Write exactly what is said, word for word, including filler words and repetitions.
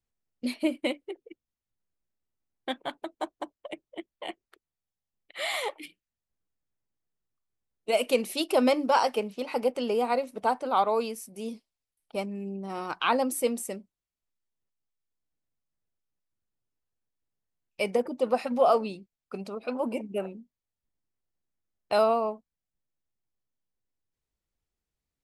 لا، كان في كمان بقى، كان في الحاجات اللي هي عارف بتاعت العرايس دي. كان آه، علم سمسم. ده كنت بحبه قوي، كنت بحبه جدا. اه.